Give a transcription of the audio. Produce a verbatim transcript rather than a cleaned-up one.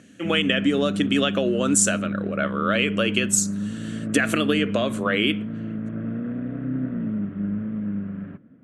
Same way Nebula can be like a one seven or whatever, right? Like, it's definitely above rate.